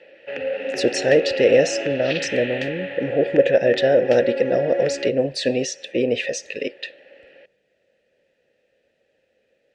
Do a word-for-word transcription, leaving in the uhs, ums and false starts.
Zur Zeit der ersten Namensnennungen im Hochmittelalter war die genaue Ausdehnung zunächst wenig festgelegt.